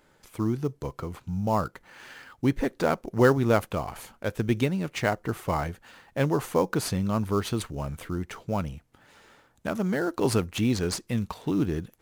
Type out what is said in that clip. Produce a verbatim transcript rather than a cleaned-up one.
through the book of Mark. We picked up where we left off at the beginning of chapter five, and we're focusing on verses one through twenty. Now, the miracles of Jesus included